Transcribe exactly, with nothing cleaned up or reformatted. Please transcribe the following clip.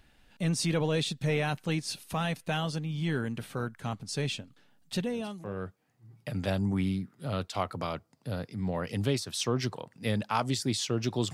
N C double A should pay athletes five thousand dollars a year in deferred compensation. Today on... For, and then we uh, talk about uh, more invasive surgical. And obviously surgical is